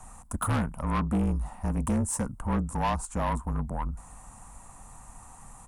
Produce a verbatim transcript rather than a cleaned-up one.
The current of our being had again set toward the lost Giles Winterbourne.